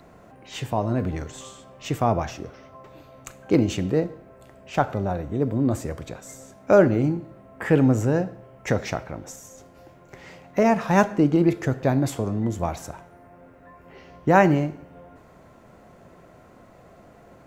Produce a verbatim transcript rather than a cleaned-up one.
şifalanabiliyoruz. Şifa başlıyor. Gelin şimdi şakralarla ilgili bunu nasıl yapacağız? Örneğin kırmızı kök şakramız. Eğer hayatla ilgili bir köklenme sorunumuz varsa, yani